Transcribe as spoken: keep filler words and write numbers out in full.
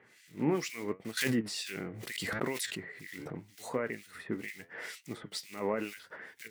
нужно вот находить таких Троцких или там Бухариных все время, ну, собственно, Навальных.